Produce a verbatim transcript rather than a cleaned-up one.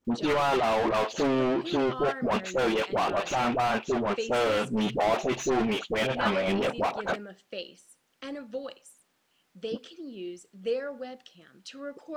ที่ว่าเราเราสู้สู้พวกมอนสเตอร์เยอะกว่าเราสร้างบ้านสู้มอนสเตอร์มีบอสให้สู้มีเควสให้ทำอะไรเยอะกว่าครับ and a voice. They can use their webcam to record